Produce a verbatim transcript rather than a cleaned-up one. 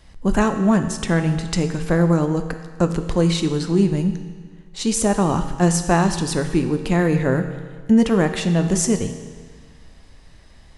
Without once turning to take a farewell look of the place she was leaving, she set off, as fast as her feet would carry her, in the direction of the city.